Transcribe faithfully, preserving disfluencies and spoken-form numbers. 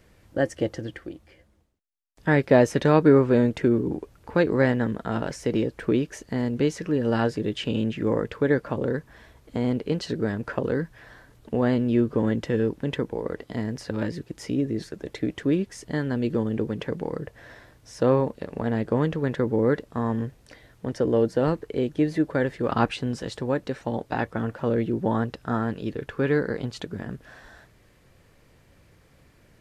let's get to the tweak. Alright guys, so today I'll be reviewing two quite random uh, Cydia tweaks, and basically allows you to change your Twitter color and Instagram color when you go into Winterboard. And so as you can see, these are the two tweaks, and let me go into Winterboard. So when I go into Winterboard, um, once it loads up, it gives you quite a few options as to what default background color you want on either Twitter or Instagram.